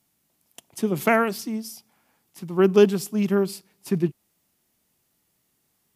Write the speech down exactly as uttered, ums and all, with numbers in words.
To the Pharisees, to the religious leaders, to the